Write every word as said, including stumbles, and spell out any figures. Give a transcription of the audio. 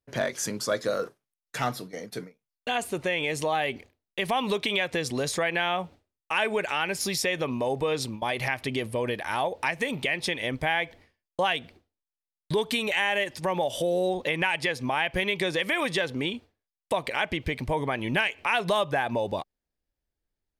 Impact seems like a console game to me. That's the thing is like, if I'm looking at this list right now, I would honestly say the M O B As might have to get voted out. I think Genshin Impact, like looking at it from a whole and not just my opinion, because if it was just me, fuck it, I'd be picking Pokemon Unite. I love that M O B A.